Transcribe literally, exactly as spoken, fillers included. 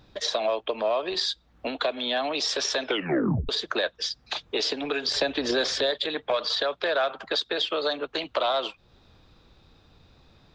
são automóveis, um caminhão e sessenta motocicletas. Esse número de cento e dezessete ele pode ser alterado porque as pessoas ainda têm prazo